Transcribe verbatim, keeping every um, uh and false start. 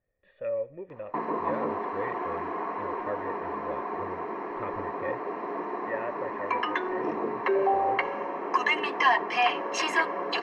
So moving up. Yeah, that's great. And, you know, target is what? Top one hundred K? Yeah, that's my target this year. That's solid. 구백 미터 앞에 시속